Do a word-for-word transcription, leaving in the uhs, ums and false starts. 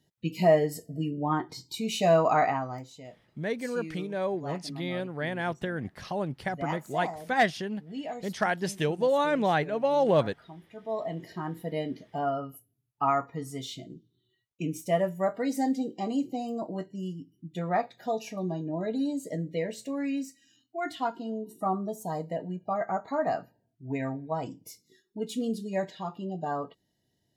because we want to show our allyship. Megan Rapinoe once again ran out there in Colin Kaepernick-like fashion and tried to steal the limelight of all of it. Comfortable and confident of our position. Instead of representing anything with the direct cultural minorities and their stories, we're talking from the side that we are part of. We're white, which means we are talking about